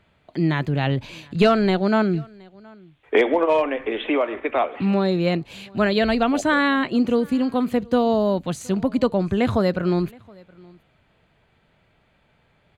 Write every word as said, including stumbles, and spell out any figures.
natural. Jon, egunon. Egunon, Estíbaliz, ¿qué tal? Muy bien. Bueno, Jon, hoy vamos a introducir un concepto pues un poquito complejo de pronunciar.